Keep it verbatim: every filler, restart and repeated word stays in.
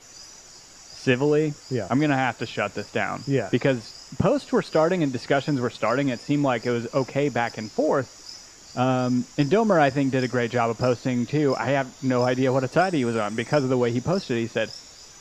civilly, yeah. I'm going to have to shut this down. Yeah. Because posts were starting and discussions were starting. It seemed like it was okay back and forth. Um, and Domer, I think, did a great job of posting, too. I have no idea what side he was on because of the way he posted. He said,